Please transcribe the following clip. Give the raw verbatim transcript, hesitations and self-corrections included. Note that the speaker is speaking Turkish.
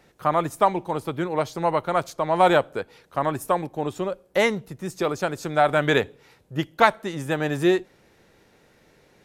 Kanal İstanbul konusunda dün Ulaştırma Bakanı açıklamalar yaptı. Kanal İstanbul konusunu en titiz çalışan isimlerden biri. Dikkatli izlemenizi